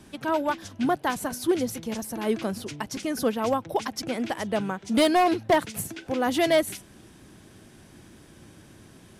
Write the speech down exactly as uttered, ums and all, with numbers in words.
de non-perte pour la jeunesse.